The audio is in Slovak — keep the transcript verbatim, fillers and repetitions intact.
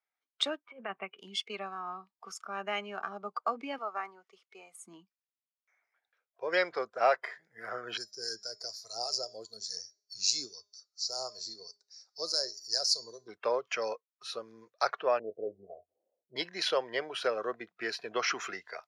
Čo teba tak inšpirovalo ku skladaniu alebo k objavovaniu tých piesní? Poviem to tak, že to je taká fráza možno, že život, sám život. Ozaj, ja som robil to, čo som aktuálne prežíval. Nikdy som nemusel robiť piesne do šuflíka.